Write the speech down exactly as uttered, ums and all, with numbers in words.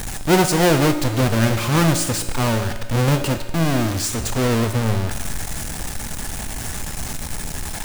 Let us all work together and harness this power and make it ease the toil of men.